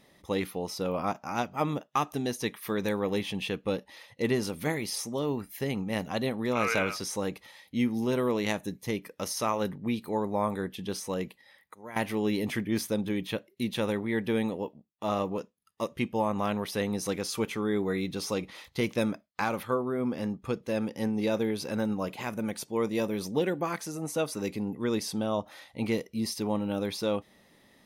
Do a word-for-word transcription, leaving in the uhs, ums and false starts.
playful. So I, I, I'm optimistic for their relationship, but it is a very slow thing, man. I didn't realize oh, yeah. how it's just like you literally have to take a solid week or longer to just like gradually introduce them to each each other. We are doing what uh, what people online were saying is like a switcheroo, where you just like take them out of her room and put them in the others, and then like have them explore the others' litter boxes and stuff so they can really smell and get used to one another. So